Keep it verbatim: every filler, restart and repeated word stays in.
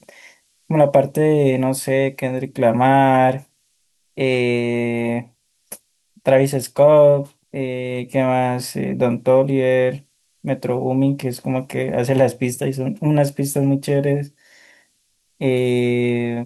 Como la parte de, no sé, Kendrick Lamar, eh, Travis Scott, eh, ¿qué más? Eh, Don Toliver, Metro Boomin, que es como que hace las pistas y son unas pistas muy chéveres. Eh,